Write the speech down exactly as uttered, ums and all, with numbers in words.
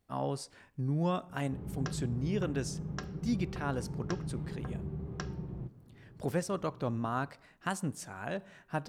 aus, nur ein funktionierendes digitales Produkt zu kreieren. Professor Doktor Mark Hassenzahl hat